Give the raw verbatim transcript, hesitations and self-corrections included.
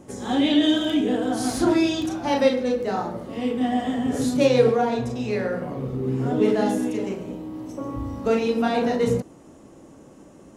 Hallelujah. Sweet heavenly dove. Amen. Stay right here with us today. I'm going to invite at this